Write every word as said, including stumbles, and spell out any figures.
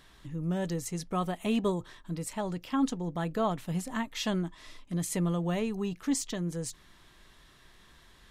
who murders his brother Abel and is held accountable by God for his action. In a similar way, we Christians as